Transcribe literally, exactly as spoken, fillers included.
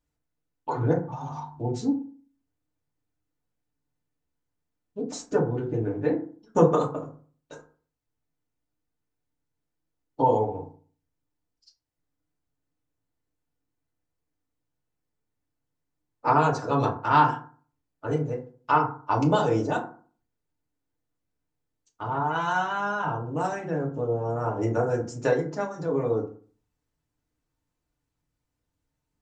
그래? 아, 뭐지? 어, 진짜 모르겠는데? 어, 어. 아, 잠깐만. 아, 아닌데. 아, 안마의자? 아, 안마의자였구나. 아니, 나는 진짜 일차원적으로,